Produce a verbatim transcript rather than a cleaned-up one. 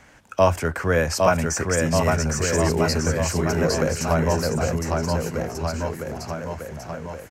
After a career spanning sixteen years, I'm sure you're also looking for a little bit of time off, a little bit of time off, a little bit of time off, a little bit of time off.